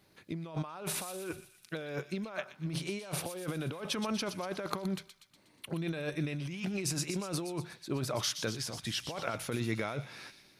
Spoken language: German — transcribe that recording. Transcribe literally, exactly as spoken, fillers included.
im Normalfall äh, immer mich eher freue, wenn eine deutsche Mannschaft weiterkommt. Und in, der, in den Ligen ist es immer so, ist übrigens auch, das ist auch die Sportart völlig egal,